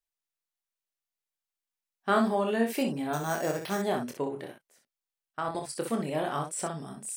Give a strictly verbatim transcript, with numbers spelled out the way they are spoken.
Han håller fingrarna över tangentbordet. Han måste få ner allt sammans.